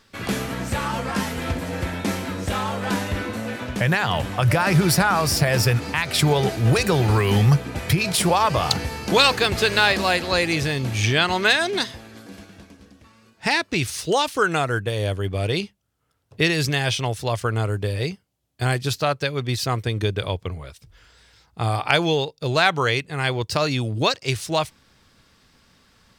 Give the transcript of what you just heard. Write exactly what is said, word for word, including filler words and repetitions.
And now, a guy whose house has an actual wiggle room, Pete Schwaba. Welcome to Nightlight, ladies and gentlemen. Happy Fluffernutter Day, everybody. It is National Fluffernutter Day, and I just thought that would be something good to open with. Uh, I will elaborate, and I will tell you what a fluff...